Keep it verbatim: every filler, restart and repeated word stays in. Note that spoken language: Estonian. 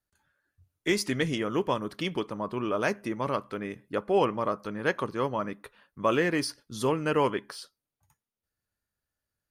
Eesti mehi on lubanud kimbutama tulla Läti maratoni ja poolmaratoni rekordi omanik Valeris Zolneroviks.